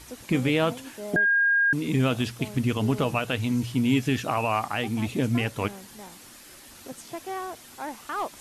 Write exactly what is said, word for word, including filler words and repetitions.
gewährt. Also spricht mit ihrer Mutter weiterhin Chinesisch, aber eigentlich mehr Deutsch.